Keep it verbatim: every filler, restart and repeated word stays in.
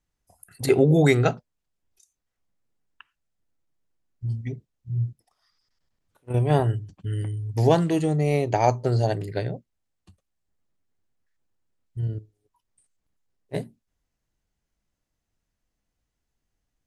이제 오곡인가? 이육? 음, 그러면 음, 무한도전에 나왔던 사람인가요? 음, 네?